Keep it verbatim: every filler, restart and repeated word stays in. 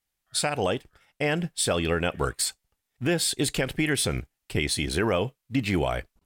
satellite, and cellular networks. This is Kent Peterson, K C zero D G Y.